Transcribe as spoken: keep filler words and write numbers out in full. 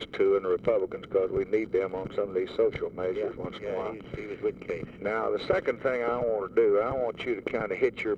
too, and the Republicans, because we need them on some of these social measures yeah, once in yeah, a while. He, he was with Case. Now, the second thing I want to do, I want you to kind of hit your